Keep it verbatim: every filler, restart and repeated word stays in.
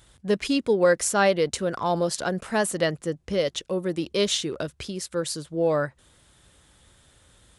The people were excited to an almost unprecedented pitch over the issue of peace versus war.